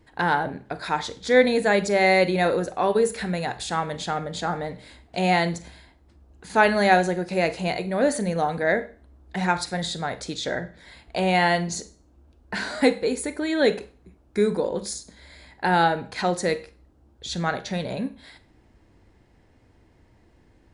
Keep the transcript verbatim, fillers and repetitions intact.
um, Akashic Journeys I did, you know, it was always coming up, shaman, shaman, shaman. And finally I was like, okay, I can't ignore this any longer. I have to finish shamanic teacher. And I basically like Googled um, Celtic shamanic training.